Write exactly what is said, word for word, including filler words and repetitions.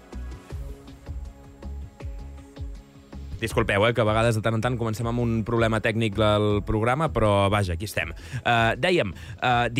Disculpeu, eh, que a vegades de tant en tant comencem amb un problema tècnic del programa, però vaja, aquí estem. Uh, dèiem, uh,